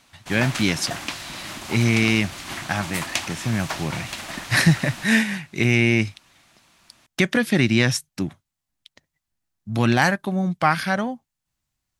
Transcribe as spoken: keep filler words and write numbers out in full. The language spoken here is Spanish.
Yo empiezo. Eh, a ver, ¿qué se me ocurre? eh, ¿Qué preferirías tú? ¿Volar como un pájaro